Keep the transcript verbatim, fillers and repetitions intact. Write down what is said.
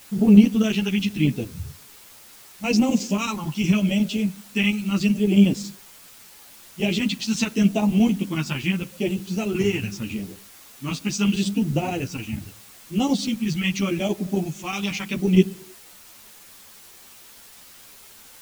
bonito da Agenda vinte trinta, mas não fala o que realmente tem nas entrelinhas. E a gente precisa se atentar muito com essa agenda, porque a gente precisa ler essa agenda. Nós precisamos estudar essa agenda. Não simplesmente olhar o que o povo fala e achar que é bonito.